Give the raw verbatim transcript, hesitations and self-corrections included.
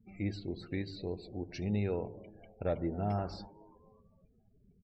Isus Hristos učinio radi nas